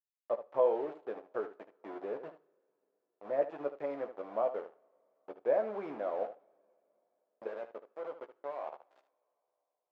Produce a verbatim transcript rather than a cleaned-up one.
opposed and persecuted. Imagine the pain of the mother. But then we know that at the foot of the cross,